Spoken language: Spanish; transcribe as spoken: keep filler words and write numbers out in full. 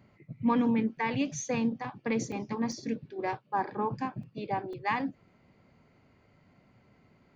Monumental y exenta, presenta una estructura barroca piramidal.